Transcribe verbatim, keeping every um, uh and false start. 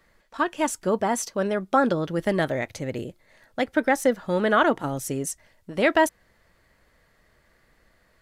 Podcasts go best when they're bundled with another activity, like Progressive home and auto policies. They're best